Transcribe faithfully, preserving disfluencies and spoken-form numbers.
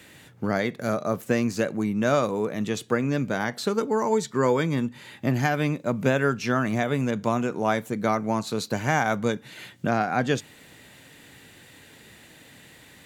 right, uh, of things that we know and just bring them back so that we're always growing and, and having a better journey, having the abundant life that God wants us to have. But uh, I just...